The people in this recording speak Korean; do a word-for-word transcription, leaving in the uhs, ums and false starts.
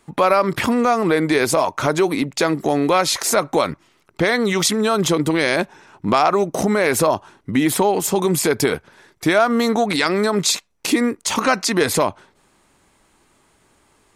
바람 평강랜드에서 가족 입장권과 식사권, 백육십 년 전통의 마루코메에서 미소 소금 세트, 대한민국 양념치킨 처갓집에서